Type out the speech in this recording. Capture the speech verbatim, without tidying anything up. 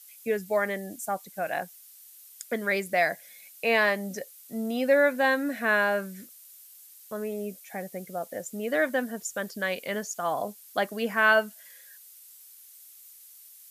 He was born in South Dakota and raised there. And neither of them have, let me try to think about this. Neither of them have spent a night in a stall. Like we have